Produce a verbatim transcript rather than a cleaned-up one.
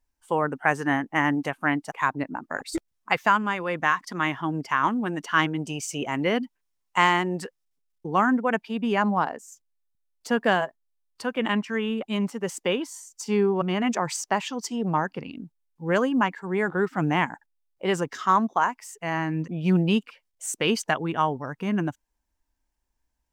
for the president and different cabinet members. I found my way back to my hometown when the time in D C ended and learned what a P B M was. Took a took an entry into the space to manage our specialty marketing. Really, my career grew from there. It is a complex and unique space that we all work in, and the